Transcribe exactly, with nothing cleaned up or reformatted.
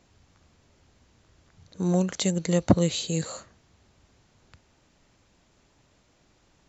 мультик для плохих